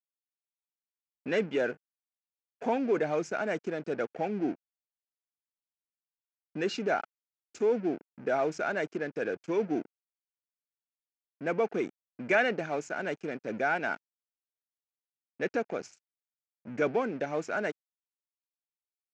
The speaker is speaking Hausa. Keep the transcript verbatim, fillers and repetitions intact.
Na biyar, Congo da Hausa ana kiranta da Congo. Na shida, Togo da Hausa ana kiranta da Togo. Na bakwai, Ghana da Hausa ana kiranta Ghana. Na takwas, Gabon da Hausa ana